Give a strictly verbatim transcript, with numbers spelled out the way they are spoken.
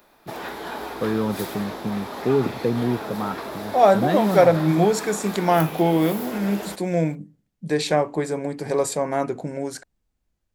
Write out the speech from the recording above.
Foi onde aqui no filme Esposo, tem música marcante. Ah, não, Nenhuma cara, não. música assim que marcou. Eu não, não costumo deixar coisa muito relacionada com música.